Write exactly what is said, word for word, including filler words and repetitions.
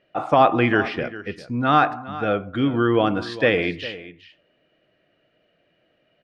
thought leadership. It's not the guru on the stage